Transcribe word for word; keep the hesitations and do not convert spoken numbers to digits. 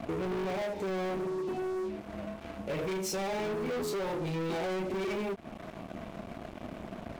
even after. Every time you told me I'd be